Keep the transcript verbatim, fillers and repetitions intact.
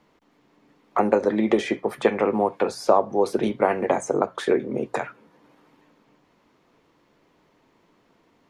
Under the leadership of General Motors, Saab was rebranded as a luxury maker.